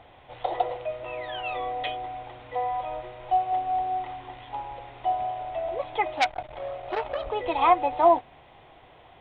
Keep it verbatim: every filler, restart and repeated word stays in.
Mister Kip, do you think we could have this old